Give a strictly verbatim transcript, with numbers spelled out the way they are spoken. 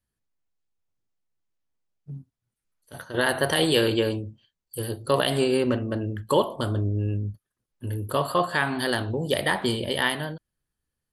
Thật ra ta thấy giờ giờ giờ có vẻ như mình mình code mà mình mình có khó khăn hay là muốn giải đáp gì a i nó